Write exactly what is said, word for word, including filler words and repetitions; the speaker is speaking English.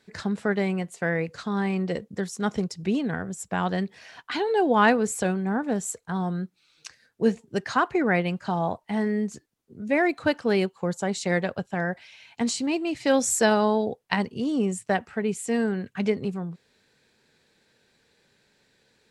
comforting. It's very kind. it- There's nothing to be nervous about. And I don't know why I was so nervous um, with the copywriting call. And very quickly, of course, I shared it with her, and she made me feel so at ease that pretty soon I didn't even